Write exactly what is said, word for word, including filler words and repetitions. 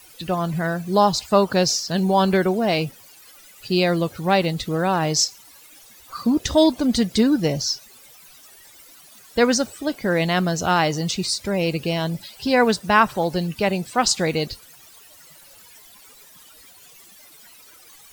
on her, lost focus, and wandered away. Pierre looked right into her eyes. Who told them to do this? There was a flicker in Emma's eyes, and she strayed again. Pierre was baffled and getting frustrated.